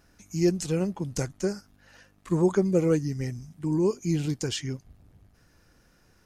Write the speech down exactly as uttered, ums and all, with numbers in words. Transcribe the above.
i entren en contacte, provoquen barballiment, dolor i irritació.